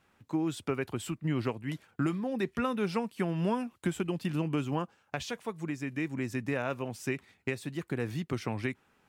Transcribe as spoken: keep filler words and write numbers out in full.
causes peuvent être soutenues aujourd'hui. Le monde est plein de gens qui ont moins que ce dont ils ont besoin. À chaque fois que vous les aidez, vous les aidez à avancer et à se dire que la vie peut changer.